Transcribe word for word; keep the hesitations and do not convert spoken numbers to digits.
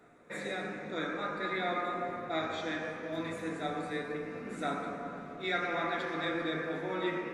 To je materijalno, pa će oni se zauzeti za to. I ako vam nešto ne bude po volji,